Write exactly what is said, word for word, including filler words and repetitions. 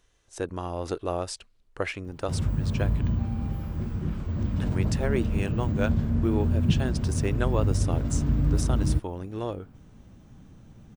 said Miles at last, brushing the dust from his jacket. "And we tarry here longer, we will have chance to see no other sights. The sun is falling low."